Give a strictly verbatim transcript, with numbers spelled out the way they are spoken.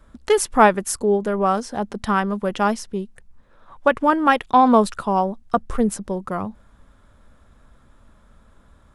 This private school there was, at the time of which I speak, what one might almost call a principal girl.